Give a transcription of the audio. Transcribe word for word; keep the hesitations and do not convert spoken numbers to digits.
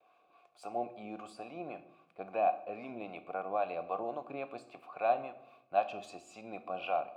В самом Иерусалиме, когда римляне прорвали оборону крепости, в храме начался сильный пожар,